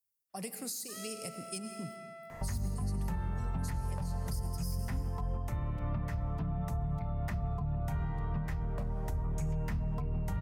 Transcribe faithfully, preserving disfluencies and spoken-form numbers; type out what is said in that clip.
Og det kan du se ved, at den enten svinger sit hoved og sin hals og sig til siden.